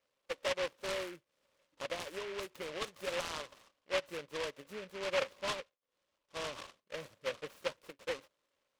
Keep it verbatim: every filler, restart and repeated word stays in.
Someone say about your weekend. What did you love? What did you enjoy? Did you enjoy that fight? Oh, man, that was such a good,